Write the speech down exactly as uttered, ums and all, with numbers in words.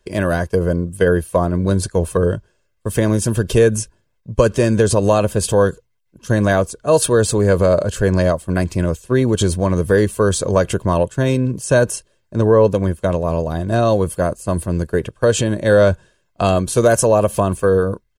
interactive and very fun and whimsical for, for families and for kids. But then there's a lot of historic train layouts elsewhere. So we have a, a train layout from nineteen oh three, which is one of the very first electric model train sets in the world. Then we've got a lot of Lionel. We've got some from the Great Depression era. Um, so that's a lot of fun for